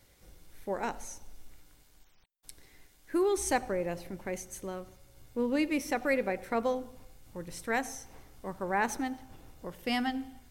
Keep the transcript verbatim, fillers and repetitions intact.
for us. Who will separate us from Christ's love? Will we be separated by trouble or distress or harassment or famine